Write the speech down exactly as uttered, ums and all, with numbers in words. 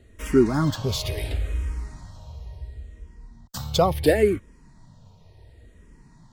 throughout history. Tough day.